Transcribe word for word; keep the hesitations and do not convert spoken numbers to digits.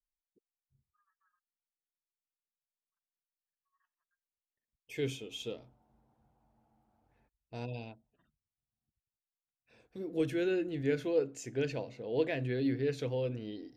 确实是。啊，我觉得你别说几个小时，我感觉有些时候你